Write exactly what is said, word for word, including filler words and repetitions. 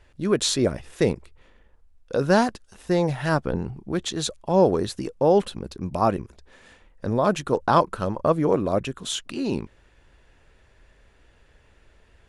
You would see, I think, that thing happen which is always the ultimate embodiment and logical outcome of your logical scheme.